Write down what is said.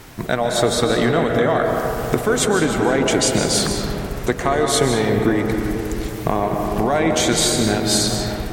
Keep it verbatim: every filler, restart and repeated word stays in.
and also so that you know what they are. The first word is righteousness, the kaiosune in Greek. Uh, righteousness.